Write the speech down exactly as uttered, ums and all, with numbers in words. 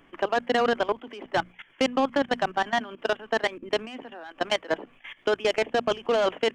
que el va treure de l'autopista fent voltes de campana en un tros de terreny de més de setanta metres. Tot i aquesta pel·lícula dels fets